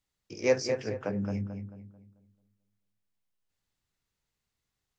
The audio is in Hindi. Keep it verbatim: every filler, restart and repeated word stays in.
एयर से ट्रैक करनी है।